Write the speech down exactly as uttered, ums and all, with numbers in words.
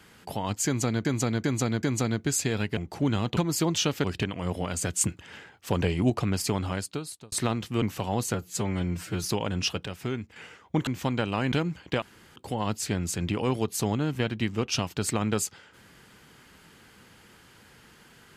Kroatien seine, seine, seine, seine bisherigen Kommissionschefs durch den Euro ersetzen. Von der E U-Kommission heißt es, das Land würde Voraussetzungen für so einen Schritt erfüllen. Und von der Leine der Kroatiens in die Eurozone werde die Wirtschaft des Landes